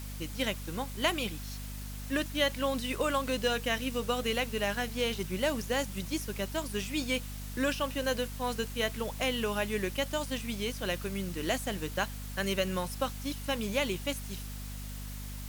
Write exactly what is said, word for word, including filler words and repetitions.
c'est directement la mairie. Le triathlon du Haut-Languedoc arrive au bord des lacs de la Raviège et du Laouzaz du dix au quatorze juillet. Le championnat de France de triathlon L aura lieu le quatorze juillet sur la commune de La Salvetat, un événement sportif, familial et festif.